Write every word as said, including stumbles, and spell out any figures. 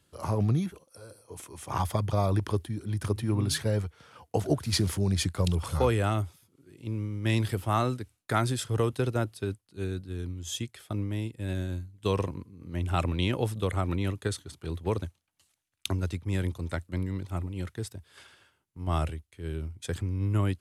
harmonie uh, of, of Havabra literatuur, literatuur willen schrijven, of ook die symfonische kant op gaan? Oh ja, in mijn geval de kans is groter dat het, uh, de muziek van mij uh, door mijn harmonie of door harmonieorkest gespeeld wordt. Omdat ik meer in contact ben nu met harmonieorkesten. Maar ik, uh, ik zeg nooit